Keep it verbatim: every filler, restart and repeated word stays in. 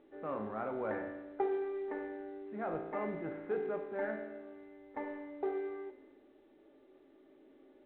thumb right away. See how the thumb just sits up there?